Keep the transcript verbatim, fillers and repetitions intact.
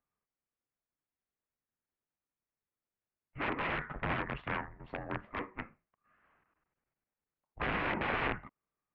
You should understand, it's always that thing.